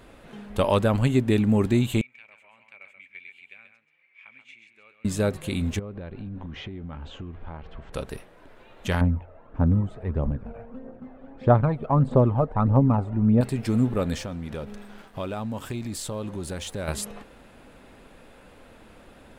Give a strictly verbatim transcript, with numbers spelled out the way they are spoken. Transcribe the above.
تا آدم‌های دلمرده‌ای که این طرف آن طرف می‌پلکیدند همه چیز داد می‌زد که اینجا در این گوشه محصور پرت افتاده. جنگ هنوز ادامه دارد. شهرک آن سالها تنها مظلومیت جنوب را نشان می‌داد. حالا اما خیلی سال گذشته است.